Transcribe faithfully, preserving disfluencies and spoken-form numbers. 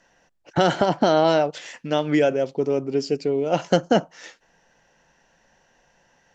हाँ हाँ हाँ, नाम भी याद है आपको तो, अदृश्य चोगा।